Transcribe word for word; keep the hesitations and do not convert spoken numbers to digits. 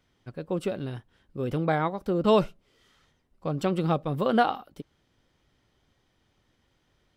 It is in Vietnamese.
là cái câu chuyện là gửi thông báo các thứ thôi. Còn trong trường hợp mà vỡ nợ thì